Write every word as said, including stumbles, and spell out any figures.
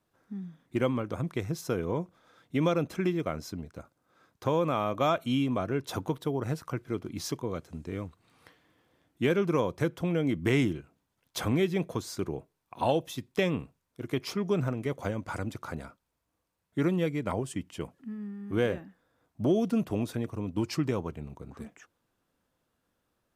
음. 이런 말도 함께 했어요. 이 말은 틀리지가 않습니다. 더 나아가 이 말을 적극적으로 해석할 필요도 있을 것 같은데요. 예를 들어 대통령이 매일 정해진 코스로 아홉 시 땡 이렇게 출근하는 게 과연 바람직하냐. 이런 이야기 나올 수 있죠. 음, 왜? 네. 모든 동선이 그러면 노출되어 버리는 건데. 그렇죠.